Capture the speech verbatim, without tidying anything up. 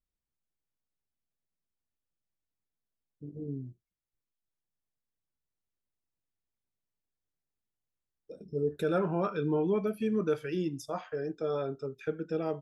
مم. طب الكلام هو الموضوع ده فيه مدافعين صح؟ يعني انت انت بتحب تلعب